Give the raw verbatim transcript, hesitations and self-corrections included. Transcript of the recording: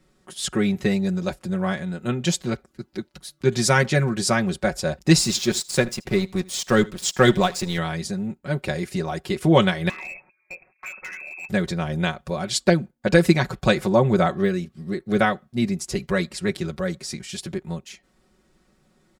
screen thing and the left and the right, and and just the the, the design, general design was better. This is just Centipede with strobe strobe lights in your eyes, and okay, if you like it for one ninety-nine. No denying that, but I just don't. I don't think I could play it for long without really, without needing to take breaks, regular breaks. It was just a bit much.